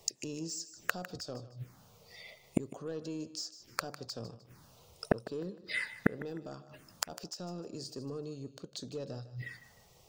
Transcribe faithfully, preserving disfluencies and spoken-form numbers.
is capital. You credit capital. Okay? Remember, capital is the money you put together